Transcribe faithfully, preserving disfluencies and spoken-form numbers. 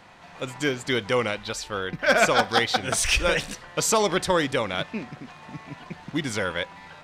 Let's do, let's do a donut just for celebration. That's good. A celebratory donut. We deserve it.